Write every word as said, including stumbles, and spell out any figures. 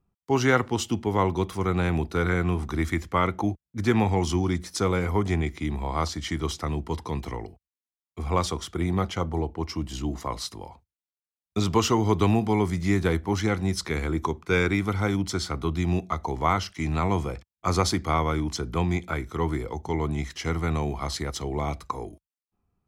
Požiar postupoval k otvorenému terénu v Griffith Parku, kde mohol zúriť celé hodiny, kým ho hasiči dostanú pod kontrolu. V hlasoch z prijímača bolo počuť zúfalstvo. Z Boshovho domu bolo vidieť aj požiarnické helikoptéry vrhajúce sa do dymu ako vážky na love a zasypávajúce domy aj krovie okolo nich červenou hasiacou látkou.